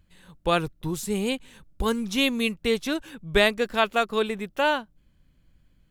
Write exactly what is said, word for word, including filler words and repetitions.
पर तुसें पंजें मिंटें च बैंक खाता खोह्ल्ली दित्ता!